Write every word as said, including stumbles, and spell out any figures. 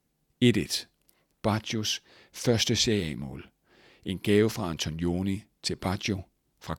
et et. Baggios første seriemål. En gave fra Antonioni til Baggio fra